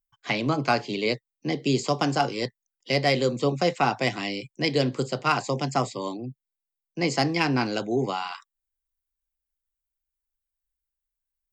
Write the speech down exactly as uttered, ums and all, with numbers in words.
ให้เมืองท่าขี้เหล็กในปีสองพันยี่สิบเอ็ดและได้เริ่มส่งไฟฟ้าไปให้ในเดือนพฤษภาคมสองพันยี่สิบสองในสัญญานั้นระบุว่า